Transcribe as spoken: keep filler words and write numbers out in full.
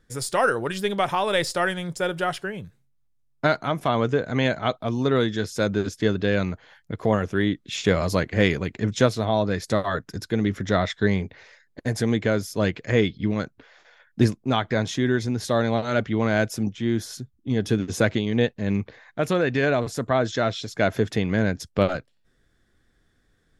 as a starter. What did you think about Holiday starting instead of Josh Green? I, I'm fine with it. I mean, I, I literally just said this the other day on the Corner Three show. I was like, hey, like if Justin Holiday starts, it's going to be for Josh Green. And so because like, hey, you want these knockdown shooters in the starting lineup, you want to add some juice, you know, to the second unit. And that's what they did. I was surprised Josh just got fifteen minutes, but